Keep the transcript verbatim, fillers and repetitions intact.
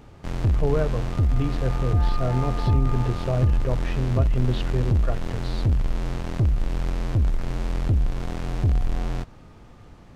However, these efforts have not seen the desired adoption by industrial practice.